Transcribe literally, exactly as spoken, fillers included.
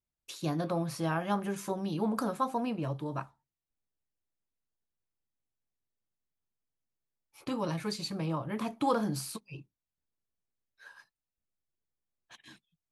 甜的东西啊，要么就是蜂蜜，我们可能放蜂蜜比较多吧。对我来说其实没有，但是它剁的很碎。